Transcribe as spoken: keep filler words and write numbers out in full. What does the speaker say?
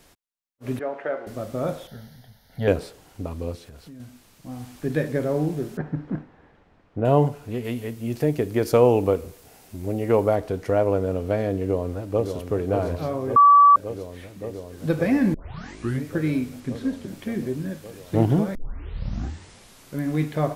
Did y'all travel by bus? Or? Yes, by bus, yes. Yeah. Wow. Did that get old? Or? No, you, you think it gets old, but when you go back to traveling in a van, you're going, that bus is pretty nice. Oh, yeah. The van was pretty consistent too, didn't it? Seems mm-hmm. like. I mean, we talked